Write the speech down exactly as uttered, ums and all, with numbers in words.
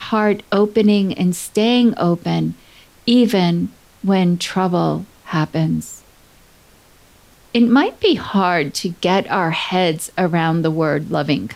heart opening and staying open even when trouble happens. It might be hard to get our heads around the word loving